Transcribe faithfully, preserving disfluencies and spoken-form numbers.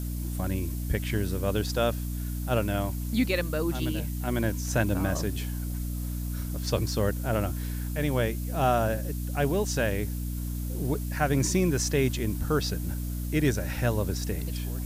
funny pictures of other stuff. I don't know. You get emoji. I'm gonna, I'm gonna send a oh. message of some sort. I don't know. Anyway, uh, I will say, w- having seen the stage in person, it is a hell of a stage.